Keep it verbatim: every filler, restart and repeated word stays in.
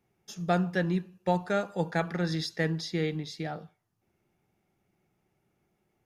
Ambdós van tenir poca o cap resistència inicial.